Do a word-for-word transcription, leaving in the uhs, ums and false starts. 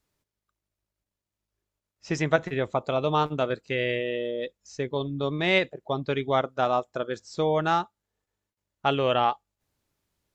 Sì, sì, infatti ti ho fatto la domanda perché secondo me, per quanto riguarda l'altra persona, allora,